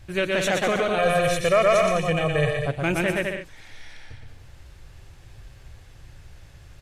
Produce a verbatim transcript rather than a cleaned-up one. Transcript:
زیاد تشکر از اشتراک شما جناب حتما.